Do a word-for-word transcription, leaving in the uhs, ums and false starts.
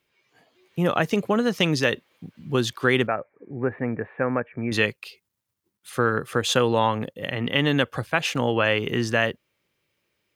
You know, I think one of the things that was great about listening to so much music for for so long and and in a professional way is that